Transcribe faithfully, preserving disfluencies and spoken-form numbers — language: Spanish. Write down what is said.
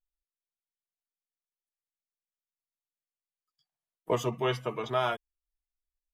Por supuesto, pues nada.